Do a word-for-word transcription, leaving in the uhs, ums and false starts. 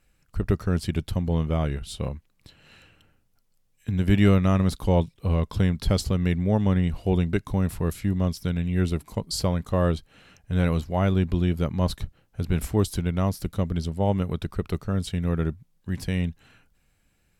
cryptocurrency to tumble in value. So in the video, Anonymous called uh, claimed Tesla made more money holding Bitcoin for a few months than in years of co- selling cars, and that it was widely believed that Musk has been forced to denounce the company's involvement with the cryptocurrency in order to retain